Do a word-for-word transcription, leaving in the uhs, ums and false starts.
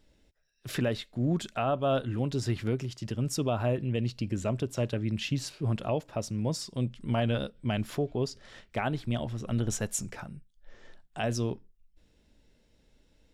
vielleicht gut, aber lohnt es sich wirklich, die drin zu behalten, wenn ich die gesamte Zeit da wie ein Schießhund aufpassen muss und meine, meinen Fokus gar nicht mehr auf was anderes setzen kann? Also